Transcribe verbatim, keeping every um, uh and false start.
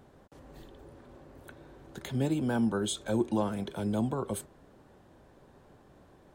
The committee members outlined a number of